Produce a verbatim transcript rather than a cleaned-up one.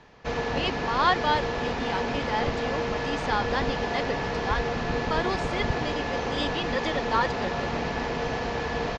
में बार बार उ'नेंगी आखे दा ऐ जे ओह् मती सावधानी कन्नै गड्डी चलान, पर ओह् सिर्फ मेरी विनतियें गी नजरअंदाज करदे न।